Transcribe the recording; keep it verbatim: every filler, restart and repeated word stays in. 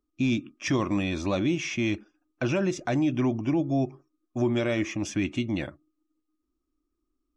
и, черные зловещие, жались они друг к другу в умирающем свете дня.